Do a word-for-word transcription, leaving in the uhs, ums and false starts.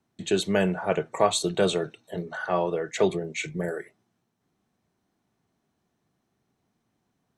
He teaches men how to cross the desert and how their children should marry.